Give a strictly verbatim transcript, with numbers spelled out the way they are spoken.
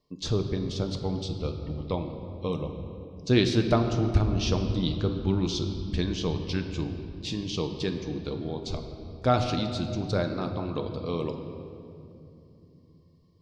侧边三十公尺的独栋二楼。这也是当初他们兄弟跟布鲁斯胼手知足亲手建筑的窝巢。Gus 一直住在那栋楼的二楼。